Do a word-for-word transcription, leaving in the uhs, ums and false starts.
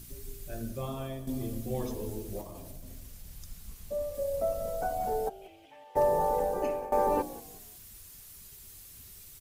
and thine immortal one.